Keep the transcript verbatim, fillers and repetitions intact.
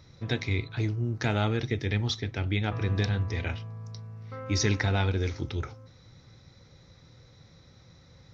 cuenta que hay un cadáver que tenemos que también aprender a enterrar, y es el cadáver del futuro.